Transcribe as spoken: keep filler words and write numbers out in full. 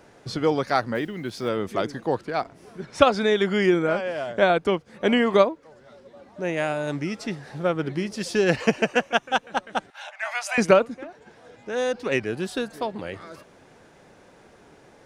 Ze wilden graag meedoen, dus we hebben een fluit gekocht, ja. Dat is een hele goeie inderdaad. Ja, ja, ja. Ja, top. En nu Hugo? Nee, ja, een biertje. We hebben de biertjes. Uh... En hoeveelste is dat? De tweede, dus het valt mee.